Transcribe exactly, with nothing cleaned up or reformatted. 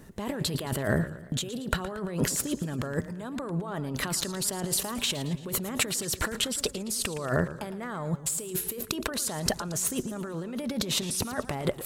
better together. J D Power ranks Sleep Number number one in customer satisfaction with mattresses purchased in-store. And now, save fifty percent on the Sleep Number limited edition smart bed